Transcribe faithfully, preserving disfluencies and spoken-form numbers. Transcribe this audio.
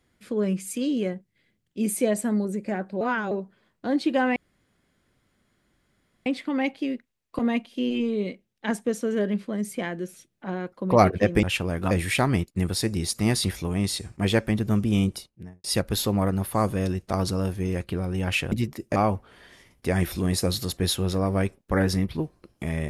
influencia e se essa música é atual. Antigamente, como é que, como é que as pessoas eram influenciadas a cometer Claro, depende, crime? acha legal. É justamente, nem você disse, tem essa influência, mas depende do ambiente, né? Se a pessoa mora na favela e tal, ela vê aquilo ali, acha de tal, tem a influência das outras pessoas, ela vai, por exemplo,